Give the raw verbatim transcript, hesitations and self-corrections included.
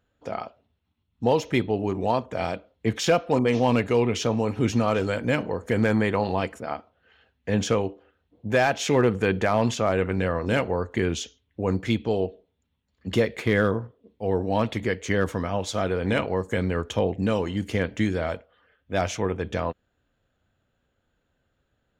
that. Most people would want that, except when they want to go to someone who's not in that network, and then they don't like that. And so that's sort of the downside of a narrow network, is when people get care or want to get care from outside of the network and they're told, no, you can't do that. That's sort of the down.